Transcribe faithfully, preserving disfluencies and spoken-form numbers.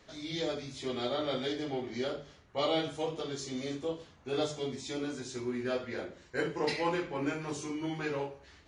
y adicionará la Ley de Movilidad para el fortalecimiento de las condiciones de seguridad vial. Él propone ponernos un número